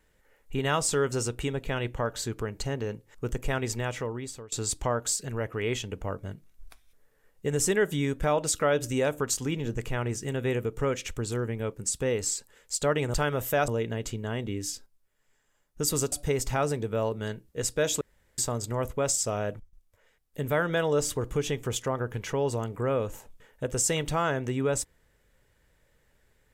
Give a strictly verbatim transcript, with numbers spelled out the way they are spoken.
He now serves as a Pima County Park Superintendent with the county's Natural Resources, Parks, and Recreation Department. In this interview, Powell describes the efforts leading to the county's innovative approach to preserving open space, starting in the time of fast in the late nineteen nineties. This was a fast-paced housing development, especially on Tucson's northwest side. Environmentalists were pushing for stronger controls on growth. At the same time, the U S